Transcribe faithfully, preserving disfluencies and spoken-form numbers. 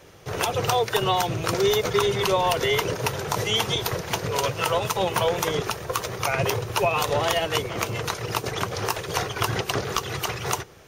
nó có câu cho nó mùi video để tí gì rồi nó đóng phồng đâu thì cả đi qua bỏ gia đình